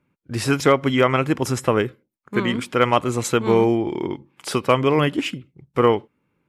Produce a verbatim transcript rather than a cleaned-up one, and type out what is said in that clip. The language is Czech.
Když se třeba podíváme na ty podsestavy, který hmm. už teda máte za sebou, hmm. co tam bylo nejtěžší pro